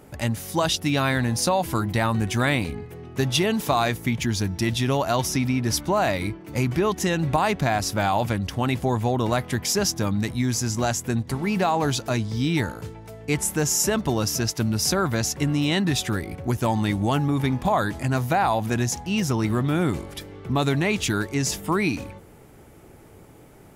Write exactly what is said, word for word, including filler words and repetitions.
and flushed the iron and sulfur down the drain. The Gen five features a digital L C D display, a built-in bypass valve, and twenty-four volt electric system that uses less than three dollars a year. It's the simplest system to service in the industry, with only one moving part and a valve that is easily removed. Mother Nature is free.